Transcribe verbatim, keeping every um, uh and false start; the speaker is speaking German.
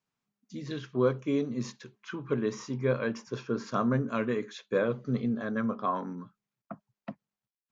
Dieses Vorgehen ist zuverlässiger als das Versammeln aller Experten in einem Raum.